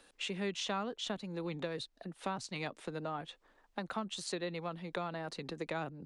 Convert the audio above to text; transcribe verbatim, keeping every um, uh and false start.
She heard Charlotte shutting the windows and fastening up for the night, unconscious at anyone who'd gone out into the garden.